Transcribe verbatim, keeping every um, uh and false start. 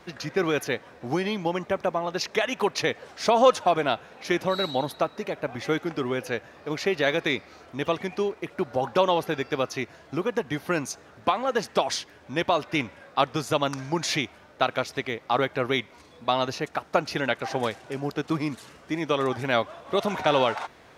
জিতে রয়েছে, winning মোমেন্টামটা Bangladesh carry করছে, সহজ হবে না, সেই ধরনের মনস্তাত্ত্বিক একটা বিষয় কিন্তু রয়েছে। এবং সেই জায়গাতেই নেপাল কিন্তু একটু বকডাউন অবস্থায় দেখতে পাচ্ছি। Look at the difference, Bangladesh দশ, নেপাল তিন। আরদুজ্জামান মুন্সি তার কাছ থেকে আরও একটা রেড। বাংলাদেশের কাপ্তান ছিলেন একটা সময়, এই মুহূর্তে তুহিন, তিনি দলের অধিনায়ক, প্রথম খেলোয়াড়।